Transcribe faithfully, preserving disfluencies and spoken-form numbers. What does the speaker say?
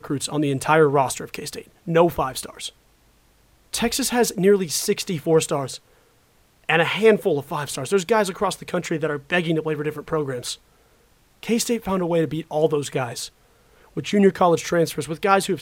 recruits on the entire roster of K-State. No five stars. Texas has nearly sixty four-stars and a handful of five-stars. There's guys across the country that are begging to play for different programs. K-State found a way to beat all those guys with junior college transfers, with guys who have